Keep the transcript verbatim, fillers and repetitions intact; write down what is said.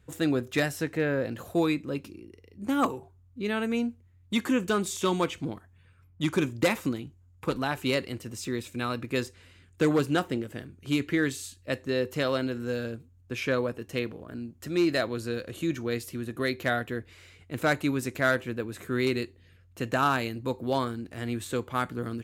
thing with Jessica and Hoyt, like, no. You know what I mean? You could have done so much more. You could have definitely put Lafayette into the series finale because there was nothing of him. He appears at the tail end of the, the show at the table. And to me, that was a, a huge waste. He was a great character. In fact, he was a character that was created to die in book one, and he was so popular on the